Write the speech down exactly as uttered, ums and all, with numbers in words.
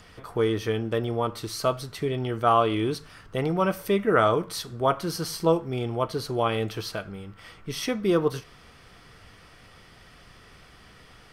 equation, then you want to substitute in your values, then you want to figure out what does the slope mean, what does the y-intercept mean. You should be able to